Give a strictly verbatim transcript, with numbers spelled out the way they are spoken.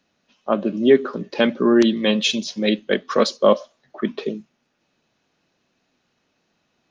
are the near-contemporary mentions made by Prosper of Aquitaine.